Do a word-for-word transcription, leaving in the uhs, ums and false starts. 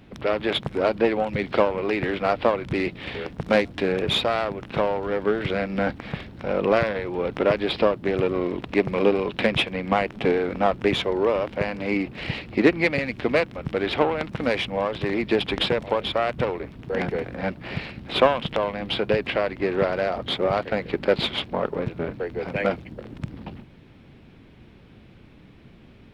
I just, I, they wanted me to call the leaders, and I thought it'd be, mate, uh, Cy would call Rivers and uh, uh, Larry would, but I just thought it'd be a little, give him a little attention. He might uh, not be so rough, and he, he didn't give me any commitment, but his whole inclination was that he just accept what Cy told him. Very good. And, and Saltonstall and him said they'd try to get right out, so I Very think that that's a smart way to do it. Very good. Thank you.